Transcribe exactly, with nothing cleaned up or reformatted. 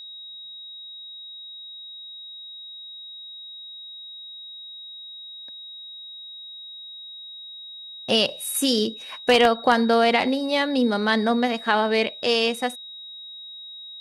Eh, sí, pero cuando era niña mi mamá no me dejaba ver esas